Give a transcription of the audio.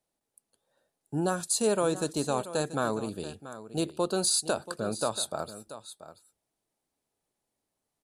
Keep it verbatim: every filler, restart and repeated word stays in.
Natur oedd y diddordeb mawr i fi, nid bod yn styc mewn dosbarth.